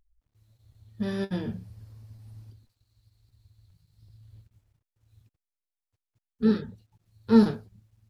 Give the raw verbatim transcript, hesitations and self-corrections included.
うん。うん。うん。